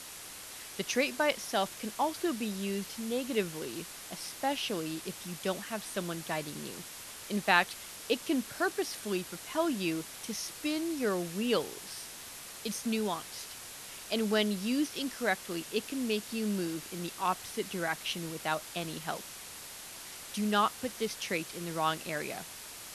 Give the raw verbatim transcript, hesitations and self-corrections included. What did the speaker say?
The trait by itself can also be used negatively, especially if you don't have someone guiding you. In fact, it can purposefully propel you to spin your wheels. It's nuanced, and when used incorrectly, it can make you move in the opposite direction without any help. Do not put this trait in the wrong area.